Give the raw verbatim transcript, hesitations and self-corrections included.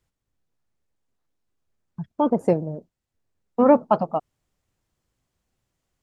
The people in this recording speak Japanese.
あ、そうですよね。ヨーロッパとか。